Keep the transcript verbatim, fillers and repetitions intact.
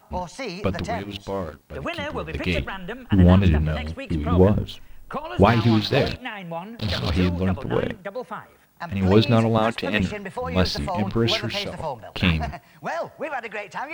or C, but the, the way it was barred by the, the winner will be picked at random and wanted to know who he was, why he was there, and how he had learned the way. And he was not allowed to enter unless the Empress herself came. Well, we've had a great time.